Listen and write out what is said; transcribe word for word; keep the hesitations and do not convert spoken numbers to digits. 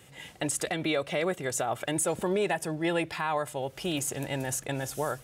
and, st and be okay with yourself. And so for me, that's a really powerful piece in, in, this, in this work.